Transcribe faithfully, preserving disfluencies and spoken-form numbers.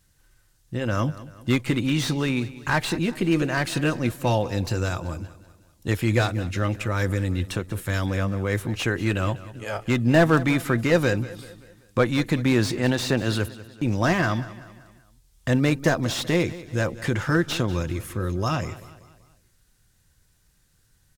You know, you could easily, actually, you could even accidentally fall into that one. If you got in a drunk drive-in and you took the family on their way from church, you know, yeah. You'd never be forgiven, but you could be as innocent as a f***ing lamb and make that mistake that could hurt somebody for life.